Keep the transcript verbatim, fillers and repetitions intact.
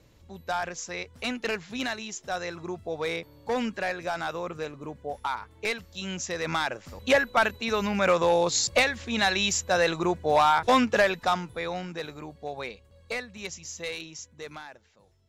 disputarse entre el finalista del grupo B contra el ganador del grupo A el quince de marzo. Y el partido número dos, el finalista del grupo A contra el campeón del grupo B el dieciséis de marzo.